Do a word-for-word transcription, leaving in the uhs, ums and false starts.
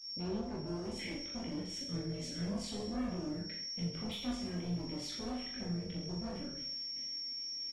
One of the boys hit Thomas on this uncertain board and pushed us out into the swift current of the water.